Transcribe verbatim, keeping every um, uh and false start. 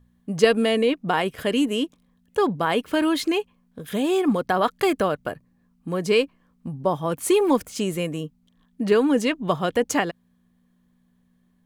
जब मैंने बाइक खरीदी तो बाइक फरोश ने गैर मुतवक्के तौर पर मुझे बहुत सी मुफ्त चीज़ें दीं जो मुझे बहुत अच्छा लगा।